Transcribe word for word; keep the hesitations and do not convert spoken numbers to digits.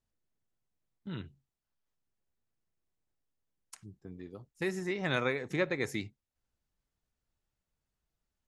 Hmm, entendido. Sí, sí, sí, en el regga- fíjate que sí.